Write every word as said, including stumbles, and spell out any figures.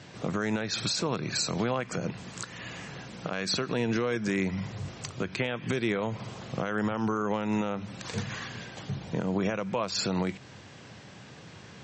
a very nice facility, so we like that. I certainly enjoyed the the camp video. I remember when uh, you know we had a bus and we